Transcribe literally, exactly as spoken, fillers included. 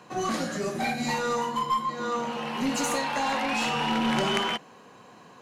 Muda de opinião, vinte centavos.